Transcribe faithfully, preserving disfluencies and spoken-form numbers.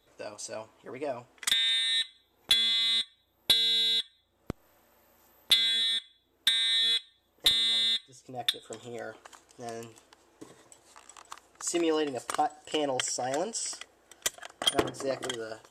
though, so here we go. Disconnect it from here. Then, simulating a pot panel silence. Not exactly the